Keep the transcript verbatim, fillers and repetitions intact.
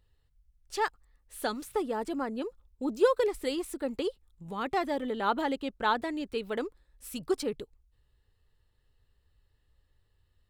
ఛ! సంస్థ యాజమాన్యం ఉద్యోగుల శ్రేయస్సు కంటే వాటాదారుల లాభాలకే ప్రాధాన్యత ఇవ్వడం సిగ్గుచేటు.